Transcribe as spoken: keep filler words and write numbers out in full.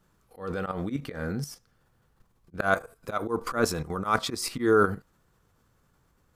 or then on weekends, that that we're present. We're not just here